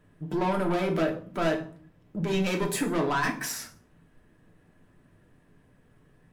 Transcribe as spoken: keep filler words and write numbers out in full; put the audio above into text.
blown away, but but being able to relax